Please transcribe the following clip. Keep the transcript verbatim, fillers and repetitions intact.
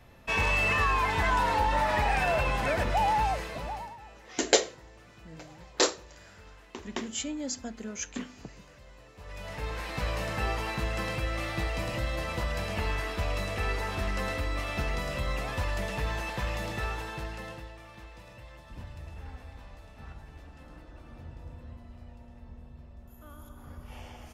Приключения смотрешки.